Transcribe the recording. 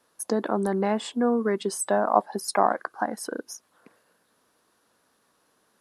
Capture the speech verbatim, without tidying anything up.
listed on the National Register of Historic Places.